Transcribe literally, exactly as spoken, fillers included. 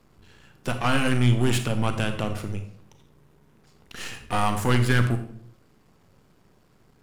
that I only wish that my dad done for me. Um, for example,